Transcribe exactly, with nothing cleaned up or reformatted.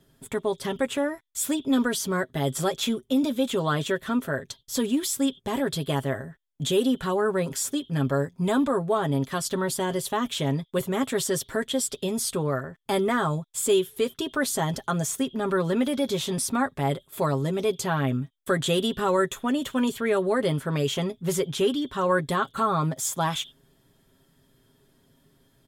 Comfortable temperature? Sleep Number smart beds let you individualize your comfort so you sleep better together. J D Power ranks Sleep Number number one in customer satisfaction with mattresses purchased in-store. And now, save fifty percent on the Sleep Number limited edition smart bed for a limited time. For J D Power twenty twenty-three award information, visit j d power dot com slash